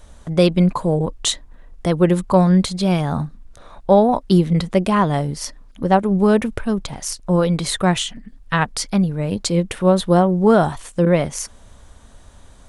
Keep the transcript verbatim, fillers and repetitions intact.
Had they been caught, they would have gone to jail, or even to the gallows, without a word of protest or indiscretion. At any rate, it was well worth the risk.